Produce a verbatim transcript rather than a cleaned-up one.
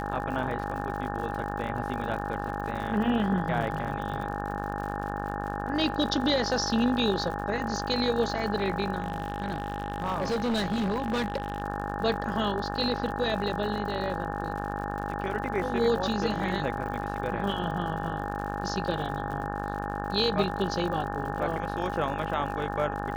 अपना है, इसको हम कुछ भी बोल सकते हैं, हंसी मजाक कर सकते हैं, क्या है क्या नहीं है। नहीं, कुछ भी ऐसा सीन भी हो सकता है जिसके लिए वो शायद रेडी ना हो, है ना। हाँ ऐसा तो नहीं हो, बट बट हाँ उसके लिए फिर कोई अवेलेबल नहीं रह रहा है घर पे, सिक्योरिटी बेसिस पे वो चीजें हैं घर में किसी का रहना। हाँ हाँ हाँ किसी का रहना, हाँ ये बिल्कुल सही बात बोल रहा हूँ। मैं सोच रहा हूँ मैं शाम को एक बार